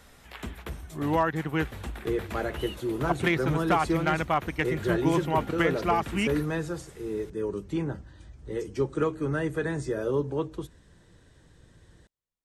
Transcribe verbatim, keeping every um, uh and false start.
Rewarded with eh, para que el Tribunal a place in the starting lineup after getting eh, two goals from off the bench last week. Seis mesas eh, de rutina. Eh, yo creo que una diferencia de dos votos